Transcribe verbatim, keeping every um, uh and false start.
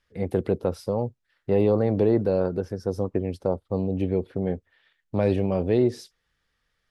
a interpretação. E aí eu lembrei da, da sensação que a gente estava falando de ver o filme mais de uma vez.